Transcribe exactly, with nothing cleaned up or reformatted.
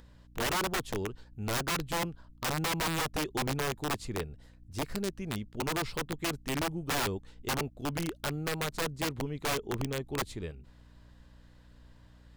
পরের বছর নাগার্জুন আন্নামাইয়াতে অভিনয় করেছিলেন, যেখানে তিনি পনেরো শতকের তেলুগু গায়ক এবং কবি আন্নামাচার্যের ভূমিকায় অভিনয় করেছিলেন।